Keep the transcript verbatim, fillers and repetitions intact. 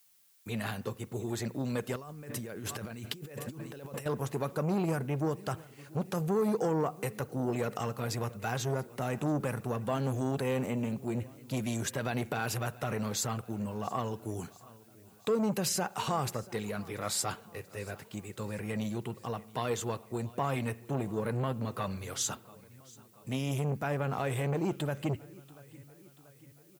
Minähän toki puhuisin ummet ja lammet ja ystäväni kivet juttelevat helposti vaikka miljardi vuotta, mutta voi olla, että kuulijat alkaisivat väsyä tai tuupertua vanhuuteen ennen kuin kiviystäväni pääsevät tarinoissaan kunnolla alkuun. Toimin tässä haastattelijan virassa, etteivät kivitoverieni jutut ala paisua kuin paine tulivuoren magmakammiossa. Niihin päivän aiheemme liittyvätkin